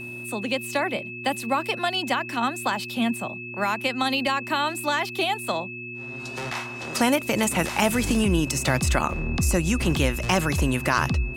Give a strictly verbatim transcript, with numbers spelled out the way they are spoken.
to get started. That's rocketmoney.com slash cancel. rocketmoney.com slash cancel. Planet Fitness has everything you need to start strong, so you can give everything you've got.